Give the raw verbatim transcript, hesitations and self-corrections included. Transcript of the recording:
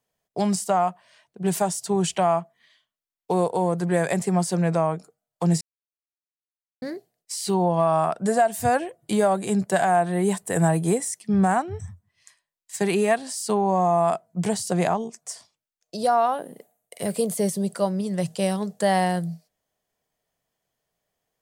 onsdag, det blev fast torsdag och, och det blev en timme sömn idag. Och nu... mm. Så det är därför jag inte är jätteenergisk, men för er så bröstar vi allt. Ja, jag kan inte säga så mycket om min vecka. Jag har inte...